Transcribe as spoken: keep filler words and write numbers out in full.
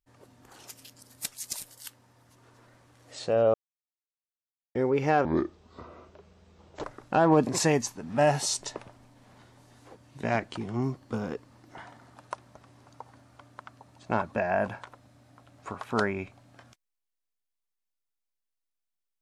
So, here we have it. I wouldn't say it's the best vacuum, but it's not bad for free.